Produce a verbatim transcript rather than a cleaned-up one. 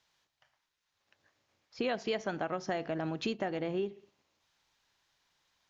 Sí o sí a Santa Rosa de Calamuchita querés ir.